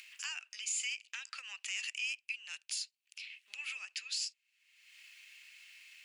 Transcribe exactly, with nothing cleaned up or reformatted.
à laisser un commentaire et une note. Bonjour à tous.